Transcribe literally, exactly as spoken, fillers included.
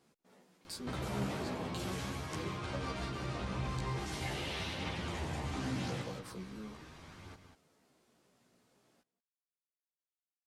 Two coins on key. For you.